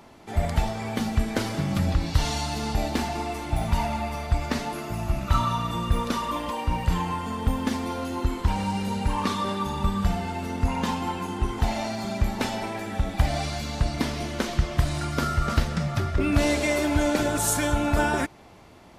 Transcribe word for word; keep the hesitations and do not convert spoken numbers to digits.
내게 무슨 말